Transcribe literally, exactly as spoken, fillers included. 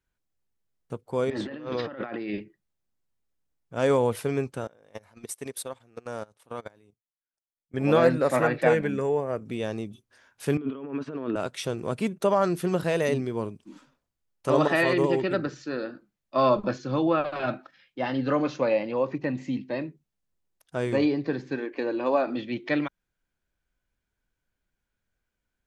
طب كويس نزلت والله. تتفرج عليه. ايوه هو الفيلم انت يعني حمستني بصراحه ان انا اتفرج عليه. من نوع والله تتفرج عليه الافلام طيب فعلا. اللي هو بي يعني فيلم دراما مثلا ولا اكشن، واكيد طبعا فيلم خيال علمي برضه هو طالما خيال علمي فضاء كده كده، وكده. بس اه بس هو يعني دراما شويه، يعني هو في تمثيل، فاهم؟ ايوه. زي انترستيلر كده، اللي هو مش بيتكلم